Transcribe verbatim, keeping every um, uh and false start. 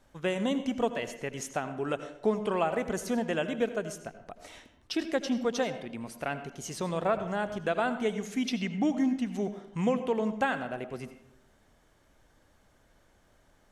Veementi proteste ad Istanbul contro la repressione della libertà di stampa. Circa cinquecento i dimostranti che si sono radunati davanti agli uffici di Bugün T V, molto lontana dalle posizioni